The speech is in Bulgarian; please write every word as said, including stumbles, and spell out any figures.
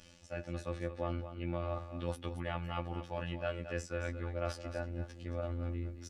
сайта на София План има доста голям набор отворени данни, те са географски данни, такива, нали,